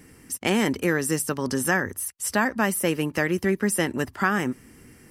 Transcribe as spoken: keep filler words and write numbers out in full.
and irresistible desserts. Start by saving thirty-three percent with Prime.